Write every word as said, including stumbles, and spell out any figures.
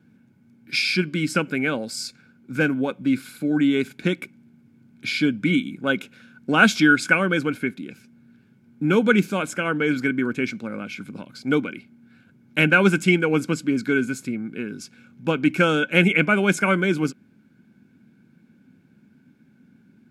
should be something else than what the forty-eighth pick should be. Like, last year, Skylar Mays went fiftieth. Nobody thought Skylar Mays was going to be a rotation player last year for the Hawks. Nobody. And that was a team that wasn't supposed to be as good as this team is. But because, and, he, and by the way, Skylar Mays was